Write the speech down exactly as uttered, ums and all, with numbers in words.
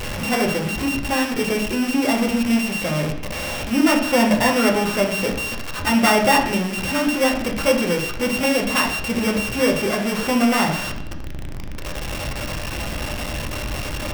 intelligence, each time it is easy and it is necessary. You must form honourable friendships, and by that means counteract the prejudice which may attach to the obscurity of your former life.